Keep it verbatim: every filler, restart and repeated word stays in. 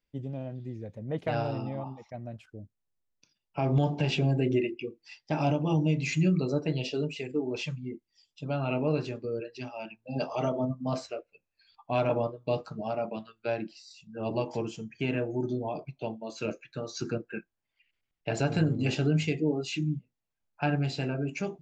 Gidin önemli değil zaten. Mekandan Ya iniyorsun, mekandan çıkıyorsun. abi mod taşımaya da gerek yok. Ya araba almayı düşünüyorum da zaten yaşadığım şehirde ulaşım iyi. Şimdi ben araba alacağım bu öğrenci halimde. Arabanın masrafı, arabanın bakımı, arabanın vergisi. Şimdi Allah korusun bir yere vurdun bir ton masraf, bir ton sıkıntı. Ya zaten Doğru. yaşadığım şehirde ulaşım iyi. Hani mesela böyle çok